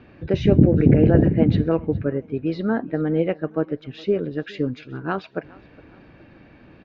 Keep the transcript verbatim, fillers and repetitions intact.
votació pública i la defensa del cooperativisme, de manera que pot exercir les accions legals per